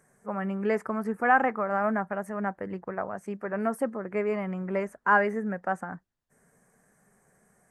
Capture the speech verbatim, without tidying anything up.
como en inglés, como si fuera a recordar una frase de una película o así, pero no sé por qué viene en inglés, a veces me pasa.